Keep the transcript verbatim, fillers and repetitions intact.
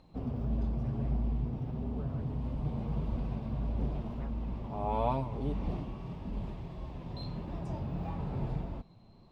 อ๋อ